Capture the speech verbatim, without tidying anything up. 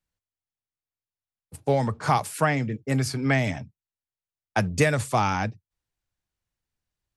The former cop framed an innocent man, identified